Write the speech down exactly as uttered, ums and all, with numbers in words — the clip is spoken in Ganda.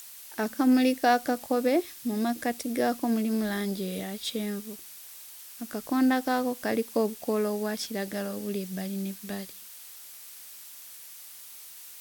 Akamuli ka kakobe mu makkati gaako mulimu langi eya kyenvu. Akakonda kaako kaliko obukoola obwa kiragala obuli ebbali n'ebbali.